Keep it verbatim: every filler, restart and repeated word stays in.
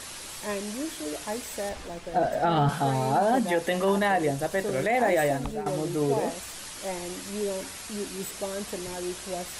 And usually I set like a Ajá, yo tengo una alianza petrolera so y allá nos damos duro. And you don't you respond to my request